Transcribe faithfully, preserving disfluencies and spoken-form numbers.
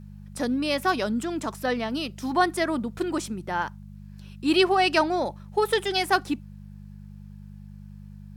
전미에서 연중 적설량이 두 번째로 높은 곳입니다. 일 위 호의 경우 호수 중에서 깊